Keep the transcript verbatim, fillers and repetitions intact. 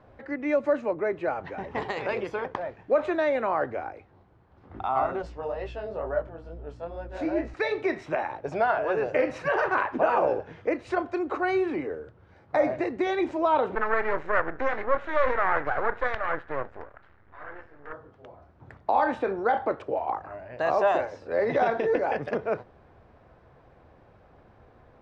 Record deal? First of all, great job, guys. Thank you, sir. Thanks. What's an A and R guy? Uh, Artist relations or represent or something like that? See, right? You'd think it's that. It's not, what is it? It's not, no. It? It's something crazier. Hey, right. Danny Filato's been on radio forever. Danny, what's the A and R guy? What's A and R stand for? Artist and repertoire. Artist and repertoire. All right. That's okay. Us. There you go. There you go.